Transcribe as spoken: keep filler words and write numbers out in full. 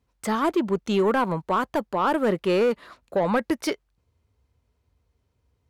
ஜாதி புத்தியோட அவன் பார்த்த பார்வை இருக்கே, கொமட்டுச்சு.